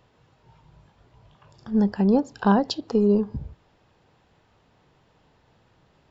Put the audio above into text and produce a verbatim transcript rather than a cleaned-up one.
наконец а четыре